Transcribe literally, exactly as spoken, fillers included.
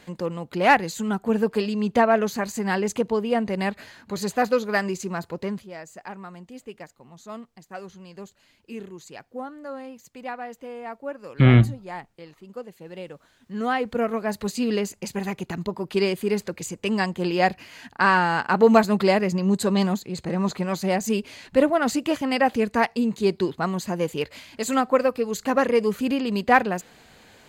nuclear. Es un acuerdo que limitaba los arsenales que podían tener pues estas dos grandísimas potencias armamentísticas como son Estados Unidos y Rusia. ¿Cuándo expiraba este acuerdo? Lo mm. ha hecho ya el cinco de febrero. No hay prórrogas posibles. Es verdad que tampoco quiere decir esto que se tengan que liar a, a bombas nucleares, ni mucho menos, y esperemos que no sea así, pero bueno, sí que genera cierta inquietud, vamos a decir. Es un acuerdo que buscaba reducir y limitar las